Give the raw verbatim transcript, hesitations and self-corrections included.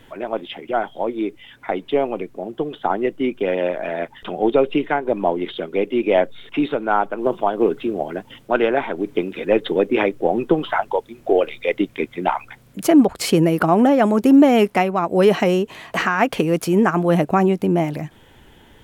咧，我哋除咗係可以係將我哋廣東省一啲嘅誒同澳洲之間嘅貿易上嘅一啲嘅資訊啊等等放喺嗰度之外咧，我哋咧係會定期咧做一啲喺廣東省嗰邊過嚟嘅一啲嘅展覽嘅。即係目前嚟講咧，有冇啲咩計劃會係下一期嘅展覽會係關於啲咩嘅？